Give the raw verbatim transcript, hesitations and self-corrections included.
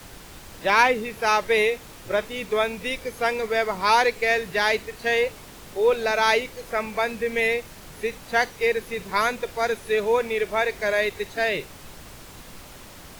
जाहि हिसाबे प्रतिद्वंदीक संग व्यवहार कयल जाइत छै ओ लड़ाइक संबंधमे शिक्षक केर सिद्धांत पर सेहो निर्भर करैत छै।